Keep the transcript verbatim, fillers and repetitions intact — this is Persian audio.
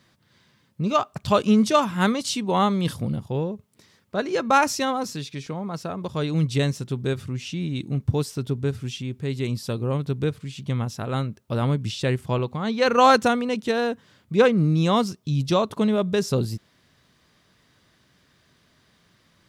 نگاه تا اینجا همه چی با هم میخونه خب، ولی یه بحثی هم هستش که شما مثلا بخوای اون جنس تو بفروشی، اون پست تو بفروشی، پیج اینستاگرام تو بفروشی که مثلا آدمای بیشتری فالو کنن، یه راهت هم اینه که بیای نیاز ایجاد کنی و بسازی.